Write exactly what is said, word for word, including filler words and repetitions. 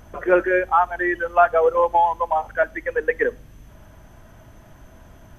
വാക്കുകൾക്ക് ആ നിലയിലുള്ള ഗൗരവമോ ഒന്നും കൽപ്പിക്കുന്നില്ലെങ്കിലും